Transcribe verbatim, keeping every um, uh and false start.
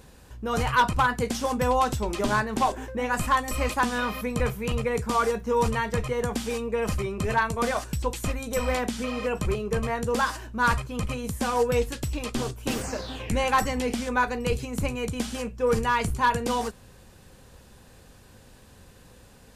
너네 아빠한테 좀 배워 존경하는 법. 내가 사는 세상은 핑글핑글 거려도 난 절대로 핑글핑글 안 거려. 속쓰리게 왜 핑글핑글 맴돌아. My think is always tinkle tinkle. 내가 듣는 음악은 내 인생의 뒷팀돌. 나의 스타일은 너무